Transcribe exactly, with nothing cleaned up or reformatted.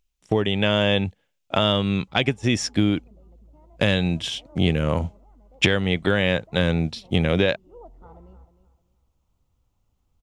forty-nine. Um, I could see Scoot and, you know, Jeremy Grant and, you know, that